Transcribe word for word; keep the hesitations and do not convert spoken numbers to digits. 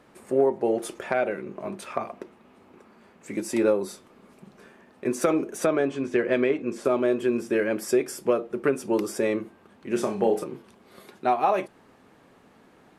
four bolts pattern on top. If you can see those. In some some engines they're M eight, and some engines they're M six, but the principle is the same. You just unbolt them. Now I like